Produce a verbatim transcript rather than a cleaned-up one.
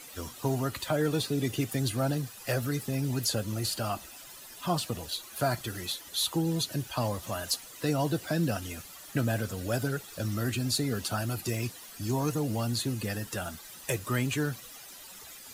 who'll work tirelessly to keep things running, everything would suddenly stop. Hospitals, factories, schools, and power plants, they all depend on you. No matter the weather, emergency, or time of day, you're the ones who get it done. At Grainger,